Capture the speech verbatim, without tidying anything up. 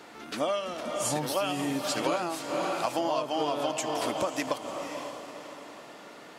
Ouais, c'est vrai, c'est vrai. Avant, avant, avant, tu pouvais pas débarquer.